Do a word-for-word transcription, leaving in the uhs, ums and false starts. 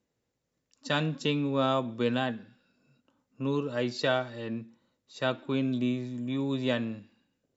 Chan Cheng Wah Bernard, Noor Aishah and Shangguan Li Liuyun